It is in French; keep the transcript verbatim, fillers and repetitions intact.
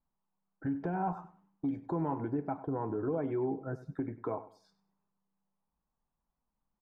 Plus tard, il commande le département de l'Ohio ainsi que du corps.